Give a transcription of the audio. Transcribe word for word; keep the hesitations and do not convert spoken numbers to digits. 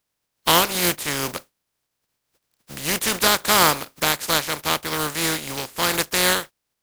on YouTube, youtube dot com backslash unpopular review. You will find it there.